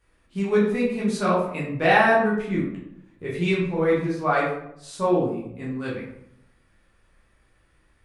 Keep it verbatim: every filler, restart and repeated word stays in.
He would think himself in bad repute if he employed his life solely in living.